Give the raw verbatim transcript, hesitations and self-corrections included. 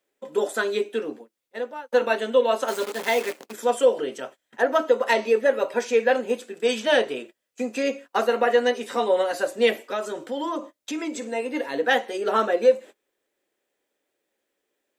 doxsan yeddi rubl. Yəni bu Azərbaycanda olası Azərbaycan həqiqətən iflasa uğrayacaq. Əlbəttə bu Əliyevlər və Paşayevlərin heç bir vecdanı deyil. Çünki Azərbaycandan ithal olan əsas neft, qazın pulu kimin cibinə gedir? Əlbəttə İlham Əliyev